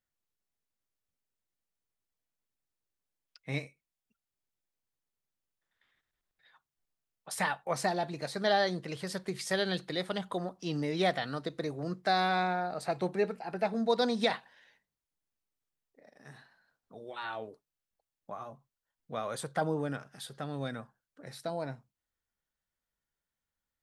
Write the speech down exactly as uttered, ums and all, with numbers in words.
Eh, o sea, o sea, la aplicación de la inteligencia artificial en el teléfono es como inmediata, no te pregunta, o sea, tú pre- apretas un botón y ya. Wow, wow, wow, eso está muy bueno, eso está muy bueno, eso está bueno.